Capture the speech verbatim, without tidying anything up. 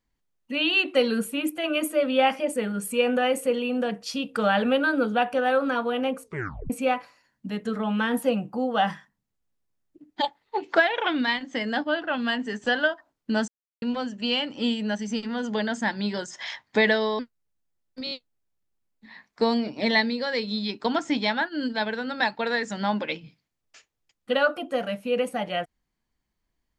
Sí, te luciste en ese viaje seduciendo a ese lindo chico. Al menos nos va a quedar una buena experiencia de tu romance en Cuba. ¿Cuál romance? No fue romance, solo nos hicimos bien y nos hicimos buenos amigos. Pero mi- con el amigo de Guille, ¿cómo se llaman? La verdad no me acuerdo de su nombre. Creo que te refieres a Yas.